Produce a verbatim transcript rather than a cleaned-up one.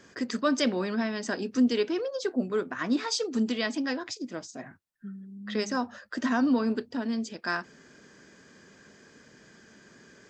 그 두 번째 모임을 하면서 이분들이 페미니즘 공부를 많이 하신 분들이라는 생각이 확실히 들었어요. 음. 그래서 그 다음 모임부터는 제가